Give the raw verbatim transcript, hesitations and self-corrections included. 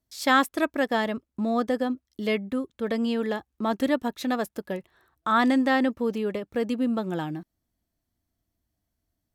ശാസ്ത്രപ്രകാരം മോദകം ലഡ്ഡു തുടങ്ങിയുള്ള മധുരഭക്ഷണവസ്തുക്കൾ ആനന്ദാനുഭൂതിയുടെ പ്രതിബിംബങ്ങളാണ്